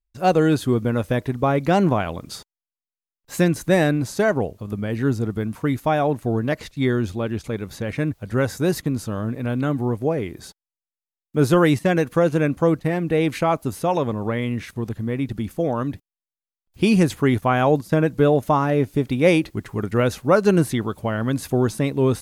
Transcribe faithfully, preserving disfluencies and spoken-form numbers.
others who have been affected by gun violence. Since then, several of the measures that have been pre-filed for next year's legislative session address this concern in a number of ways. Missouri Senate President Pro Tem Dave Schatz of Sullivan arranged for the committee to be formed. He has pre-filed Senate Bill five fifty-eight, which would address residency requirements for Saint Louis